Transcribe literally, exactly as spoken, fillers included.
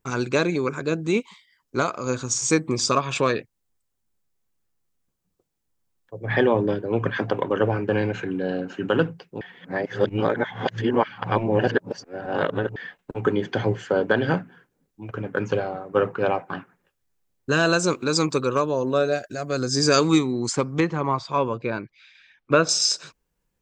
على الجري والحاجات دي، لا خسستني الصراحة شوية. طب ما حلو والله، ده ممكن حتى ابقى اجربها عندنا هنا في ال- في البلد. عايز انجح في عم ولاد بس آه، ممكن يفتحوا في بنها. ممكن ابقى انزل اجرب كده العب معاهم. لا لازم لازم تجربها والله، لا لعبة لذيذة قوي، وثبتها مع أصحابك يعني. بس